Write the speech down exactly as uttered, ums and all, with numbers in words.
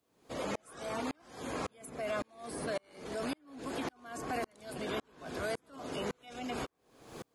este año y esperamos eh, lo mismo, un poquito más para el año dos mil veinticuatro. ¿Esto en qué beneficio?